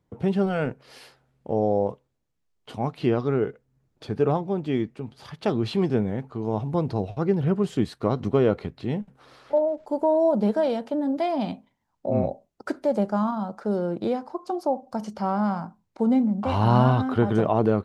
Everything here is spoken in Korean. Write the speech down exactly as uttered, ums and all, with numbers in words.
펜션을 어 정확히 예약을 제대로 한 건지 좀 살짝 의심이 되네. 그거 한 번 더 확인을 해볼 수 있을까? 누가 예약했지? 어, 그거 내가 예약했는데, 음. 어, 그때 내가 그 예약 확정서까지 다 보냈는데, 아, 아, 그래, 그래. 맞아. 아, 내가